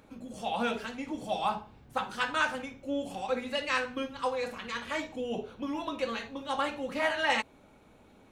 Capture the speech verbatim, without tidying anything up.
กูขอเถอะครั้งนี้กูขอสำคัญมากครั้งนี้กูขอไปพรีเซนต์งานมึงเอาเอกสารงานให้กูมึงรู้ว่ามึงเก่งอะไรมึงเอามาให้กูแค่นั้นแหละ